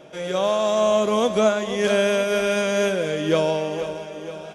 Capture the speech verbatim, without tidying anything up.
یا رقیه یا